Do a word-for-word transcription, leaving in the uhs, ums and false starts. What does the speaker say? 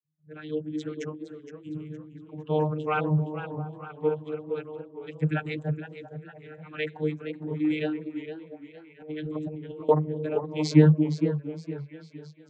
este planeta, amarezco y fresco, vida, de la noticia,